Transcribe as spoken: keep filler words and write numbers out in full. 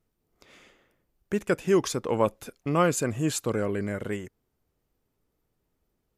Pitkät hiukset ovat naisen historiallinen riippu.